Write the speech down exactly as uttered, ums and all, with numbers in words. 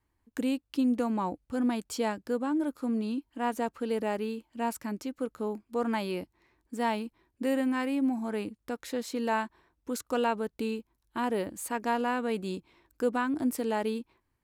Greek किंडमआव, फोरमायथिया गोबां रोखोमनि राजाफोलेरारि राजखान्थिफोरखौ बरनायो, जाय दोरोङारि महरै तक्षशिला, पुष्कलाबती आरो सागाला बायदि गोबां ओनसोलारि